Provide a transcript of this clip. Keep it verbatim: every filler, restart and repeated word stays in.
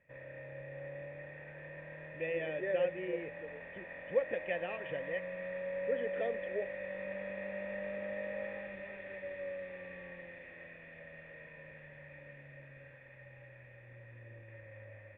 Mais euh, dans les... Toi, t'as quel âge, Alex? Moi, j'ai trente-trois.